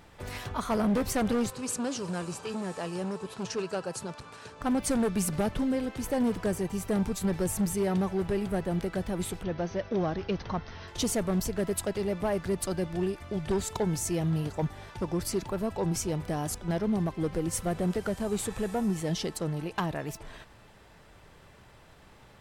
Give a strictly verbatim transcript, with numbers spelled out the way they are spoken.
ახალ ამბებს ამ დროისთვის მე ჟურნალისტი ნატალია მეფუცნიშვილი გაგაცნობთ. გამოცემების ბათუმ ელფისთან ედგაზეთის დამფუძნებას მზე ამაღლობელი ვადამდე გათავისუფლებაზე უარი ეთქვა. შესაბამისი გადაწყვეტილება ეგრეთ წოდებული უდოს კომისიამ მიიღო. როგორც ირკვევა, კომისიამ დაასკვნა, რომ ამაღლობელის ვადამდე გათავისუფლება მიზანშეწონილი არ არის.